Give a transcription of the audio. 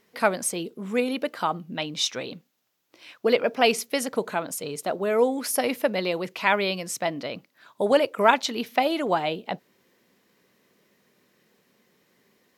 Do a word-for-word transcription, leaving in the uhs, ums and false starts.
currency really become mainstream? Will it replace physical currencies that we're all so familiar with carrying and spending? Or will it gradually fade away and